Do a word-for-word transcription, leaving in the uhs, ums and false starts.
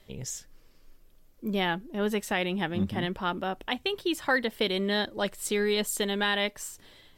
Yeah, it was exciting having mm-hmm. Kenan pop up. I think he's hard to fit into like serious cinematics